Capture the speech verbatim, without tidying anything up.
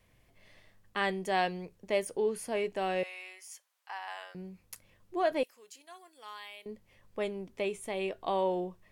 And um, there's also those, um, what are they called? You know, online when they say, oh,